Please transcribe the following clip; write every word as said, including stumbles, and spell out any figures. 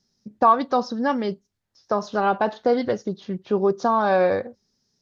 t'as envie de t'en souvenir, mais tu t'en souviendras pas toute ta vie parce que tu, tu retiens, euh,